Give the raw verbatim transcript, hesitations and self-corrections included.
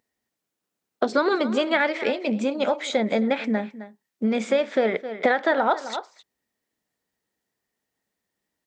أصل هُم مدّينّي عارف إيه، مدّينّي option إن إحنا نسافر تلاتة العصر